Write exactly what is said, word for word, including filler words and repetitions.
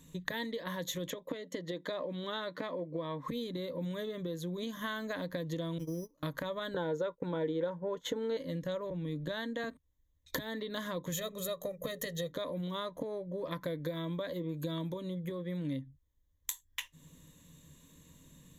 kandi aha kiro ky'okwetegyeka omwaka ogwahwire omwebembezi w'ihanga akagira ngu akaba naza kumaliraho kimwe entaro mu Uganda kandi naha kujaguza kw'okwetegyeka omwaka ogu akagamba ebigambo nibyo bimwe.